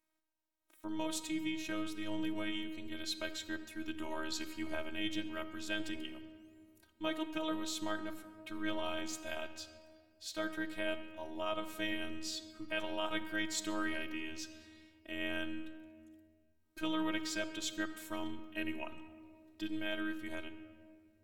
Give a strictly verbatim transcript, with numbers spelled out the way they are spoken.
For most T V shows, the only way you can get a spec script through the door is if you have an agent representing you. Michael Piller was smart enough to realize that Star Trek had a lot of fans who had a lot of great story ideas, and Piller would accept a script from anyone. Didn't matter if you had a